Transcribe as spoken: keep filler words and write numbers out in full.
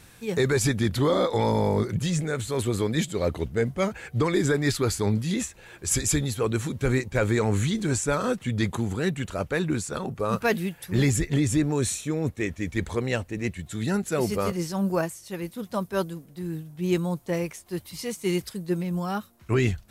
Eh ben c'était toi en dix-neuf cent soixante-dix, je te raconte même pas. Dans les années soixante-dix, c'est, c'est une histoire de fou. T'avais, t'avais envie de ça? Tu découvrais, tu te rappelles de ça ou pas? Pas du tout. Les, les émotions, tes, tes, tes premières T D, tu te souviens de ça ou pas? C'était des angoisses. J'avais tout le temps peur d'oublier mon texte. Tu sais, c'était des trucs de mémoire. Oui.